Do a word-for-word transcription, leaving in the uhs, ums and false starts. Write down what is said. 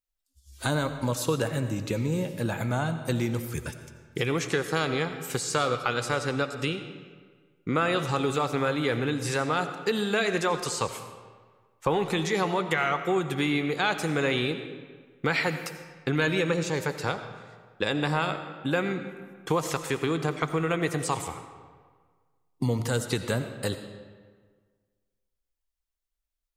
أنا مرصودة عندي جميع الأعمال اللي نفذت. يعني مشكلة ثانية في السابق على الأساس النقدي ما يظهر لوزارة المالية من الالتزامات إلا إذا جاء وقت الصرف، فممكن الجهة موقع عقود بمئات الملايين ما حد المالية ما هي شايفتها لأنها لم توثق في قيودها بحكم أنه لم يتم صرفها. ممتاز جدا.